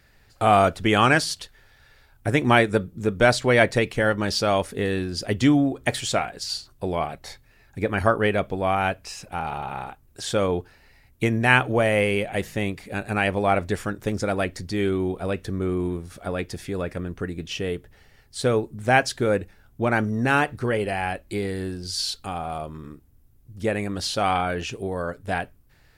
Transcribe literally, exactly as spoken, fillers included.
Uh, to be honest, I think my the, the best way I take care of myself is I do exercise a lot. I get my heart rate up a lot. Uh, so in that way, I think, and I have a lot of different things that I like to do. I like to move. I like to feel like I'm in pretty good shape. So that's good. What I'm not great at is um, getting a massage or that